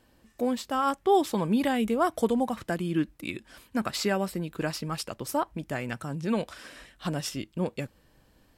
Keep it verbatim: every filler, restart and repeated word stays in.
婚した後、その未来では子供がふたりいるっていう、なんか幸せに暮らしましたとさみたいな感じの話のや